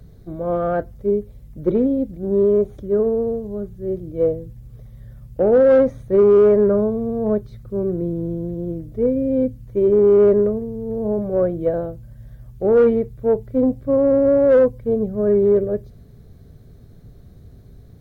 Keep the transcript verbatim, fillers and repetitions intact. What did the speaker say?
Мати дрібні сльози лє. Ой, синочку мій, дитино моя, ой, покинь, покинь горілочку.